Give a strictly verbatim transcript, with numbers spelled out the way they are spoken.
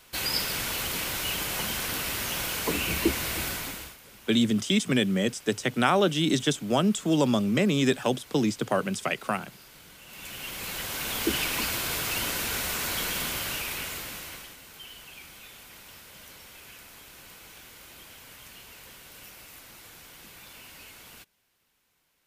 But even Teachman admits that technology is just one tool among many that helps police departments fight crime.